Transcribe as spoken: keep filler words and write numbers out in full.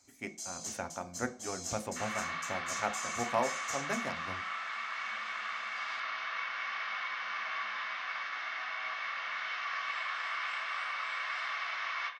กิจอุตสาหกรรมรถยนต์ผสมผสานกันนะครับแต่พวกเขาทำได้อย่างลง